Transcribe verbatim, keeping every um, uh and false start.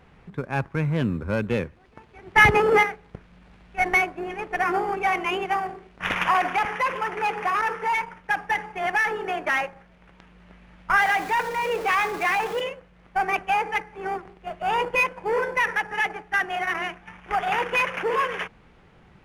to apprehend her death. चिंता नहीं है कि मैं जीवित रहूं या नहीं रहूं, और जब तक मुझ में सांस है तब तक सेवा ही नहीं जाए, और जब मेरी जान जाएगी तो मैं कह सकती हूँ कि एक एक खून का खतरा जितना मेरा है वो एक एक खून